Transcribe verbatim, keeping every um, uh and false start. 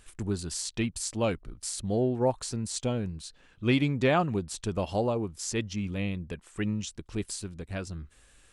left was a steep slope of small rocks and stones, leading downwards to the hollow of sedgy land that fringed the cliffs of the chasm.